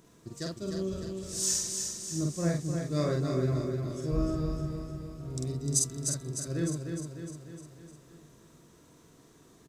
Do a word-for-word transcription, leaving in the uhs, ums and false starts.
Театр направих тогава една голяма група, един спектакъл Царево.